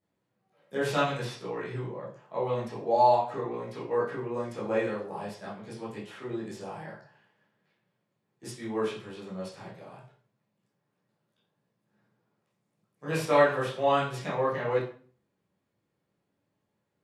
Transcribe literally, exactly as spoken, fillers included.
There are some in this story who are, are willing to walk, who are willing to work, who are willing to lay their lives down because what they truly desire is to be worshipers of the Most High God. We're going to start in verse one, just kind of working our way